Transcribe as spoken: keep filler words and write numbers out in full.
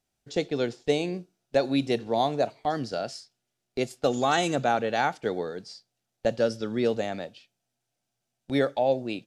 particular thing that we did wrong that harms us. It's the lying about it afterwards that does the real damage. We are all weak.